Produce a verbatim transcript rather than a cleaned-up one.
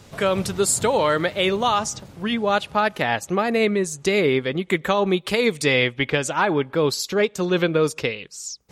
Welcome to The Storm, a Lost Rewatch podcast. My name is Dave, and you could call me Cave Dave because I would go straight to live in those caves.